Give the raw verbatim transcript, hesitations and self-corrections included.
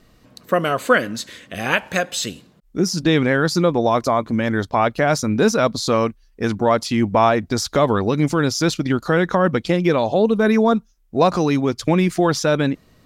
From our friends at Pepsi. This is David Harrison of the Locked On Commanders podcast, and this episode is brought to you by Discover. Looking for an assist with your credit card but can't get a hold of anyone? Luckily, with twenty-four seven